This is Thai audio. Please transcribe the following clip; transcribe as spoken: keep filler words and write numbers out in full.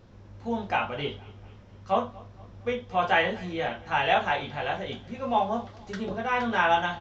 พุ่งกลับมาดิเขาไม่พอใจทันทีอ่ะถ่ายแล้วถ่ายอีกถ่ายแล้วถ่ายอีกพี่ก็มองว่าจริงๆมันก็ได้ตั้งนานแล้วนะ